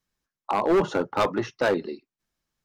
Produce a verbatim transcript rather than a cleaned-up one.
are also published daily.